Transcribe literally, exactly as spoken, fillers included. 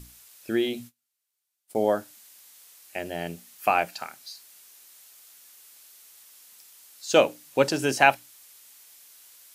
three, four, and then five times. So, what does this have